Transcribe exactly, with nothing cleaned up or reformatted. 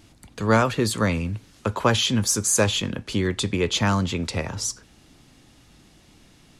Throughout his reign, a question of succession appeared to be a challenging task.